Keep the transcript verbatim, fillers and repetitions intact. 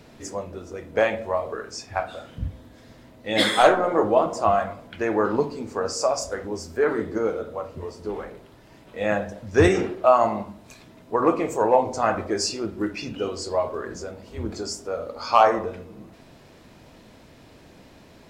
It's when those like bank robberies happen. And I remember one time they were looking for a suspect who was very good at what he was doing. And they um, were looking for a long time because he would repeat those robberies and he would just uh, hide and